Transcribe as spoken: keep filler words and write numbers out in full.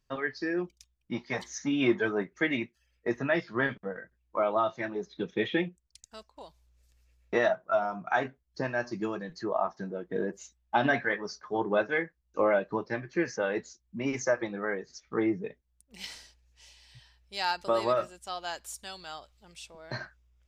or two, you can see there's like pretty. It's a nice river where a lot of families go fishing. Oh, cool. Yeah, um, I tend not to go in it too often though, because it's I'm not great with cold weather or uh, cold temperatures, so it's me stepping in the river. It's freezing. Yeah, I believe but, it because it's all that snow melt, I'm sure.